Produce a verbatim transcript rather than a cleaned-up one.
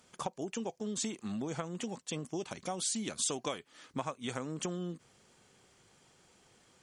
確保中國公司唔會向中國政府提交私人數據。默克爾向中